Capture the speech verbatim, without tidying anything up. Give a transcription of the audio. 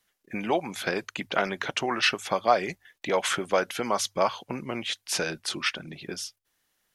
In Lobenfeld gibt eine katholische Pfarrei, die auch für Waldwimmersbach und Mönchzell zuständig ist.